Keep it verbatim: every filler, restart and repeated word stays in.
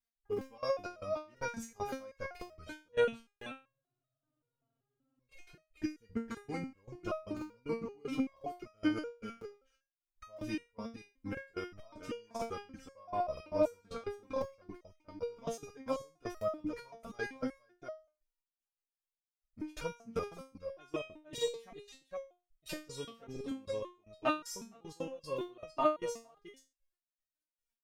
Und zwar, ähm, wie heißt es, Starfighter, glaube ich. Ja, ja. Gibt die Begründung, dass man nur Urlaub auf äh, quasi, quasi mit äh, Partys oder diese Bar oder was, dass ich da Urlaub aufschlagen muss. Was ist der Grund, dass man an der Karte Starfighter nicht tanzen darf? Also, ich, ich, ich, ich, hab, ich hätte so so so so so so so so